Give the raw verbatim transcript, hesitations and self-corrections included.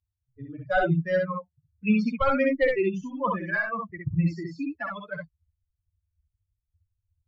el mercado interno, principalmente de insumos de granos que necesitan otras